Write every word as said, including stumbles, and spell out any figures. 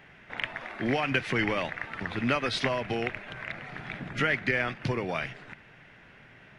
Wonderfully well. It was another slow ball. Dragged down, put away.